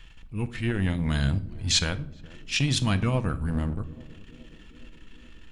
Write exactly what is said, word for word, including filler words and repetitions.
"Look here, young man," he said. "She's my daughter, remember?"